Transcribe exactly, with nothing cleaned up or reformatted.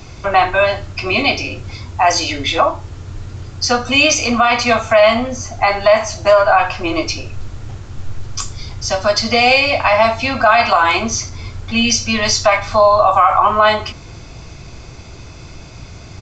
member community as usual. So please invite your friends and let's build our community. So for today, I have a few guidelines. Please be respectful of our online community.